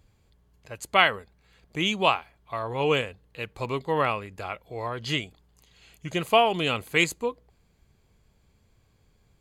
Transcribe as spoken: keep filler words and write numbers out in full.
That's Byron, B Y R O N, at public morality dot org. You can follow me on Facebook,